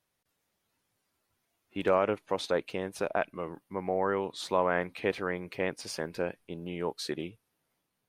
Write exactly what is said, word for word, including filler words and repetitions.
He died of prostate cancer at Memorial Sloan Kettering Cancer Center in New York City.